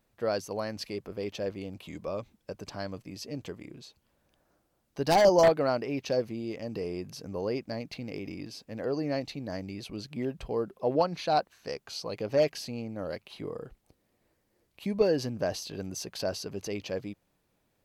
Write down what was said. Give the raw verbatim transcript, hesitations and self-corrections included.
characterize the landscape of H I V in Cuba at the time of these interviews. The dialogue around H I V and AIDS in the late nineteen eighties and early nineteen nineties was geared toward a one-shot fix, like a vaccine or a cure. Cuba is invested in the success of its H I V